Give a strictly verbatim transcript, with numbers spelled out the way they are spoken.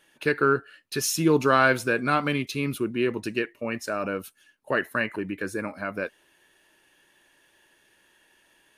kicker to seal drives that not many teams would be able to get points out of, quite frankly, because they don't have that.